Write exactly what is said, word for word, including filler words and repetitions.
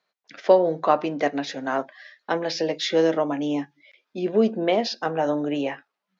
Fou un cop internacional amb la selecció de Romania i vuit més amb la d'Hongria.